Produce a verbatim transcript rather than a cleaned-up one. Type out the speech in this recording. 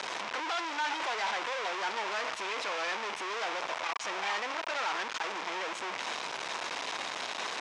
咁當然啦，呢、這個又係嗰個女人，我覺得自己做女人，你自己有個獨立性咧，你乜都個男人睇唔起你先。